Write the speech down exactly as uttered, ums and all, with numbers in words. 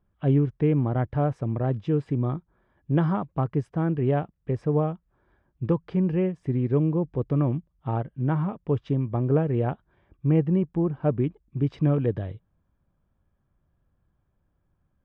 ᱟᱭᱩᱨᱛᱮ ᱢᱟᱨᱟᱴᱷᱟ ᱥᱟᱢᱨᱟᱡᱽᱡᱚ ᱥᱤᱢᱟᱹ (ᱱᱟᱦᱟᱜ ᱯᱟᱠᱤᱥᱛᱟᱱ ᱨᱮᱭᱟᱜ ᱯᱮᱥᱳᱭᱟ), ᱫᱚᱠᱠᱷᱤᱱ ᱨᱮ ᱥᱨᱤᱨᱚᱝᱜᱚᱯᱚᱛᱛᱚᱱᱚᱢ ᱟᱨ ᱱᱟᱦᱟᱜ ᱯᱚᱪᱷᱤᱢ ᱵᱟᱝᱞᱟ ᱨᱮᱭᱟᱜ ᱢᱮᱫᱽᱱᱤᱯᱩᱨ ᱦᱟᱹᱵᱤᱡ ᱵᱤᱪᱷᱱᱟᱹᱣ ᱞᱮᱫᱟᱭ ᱾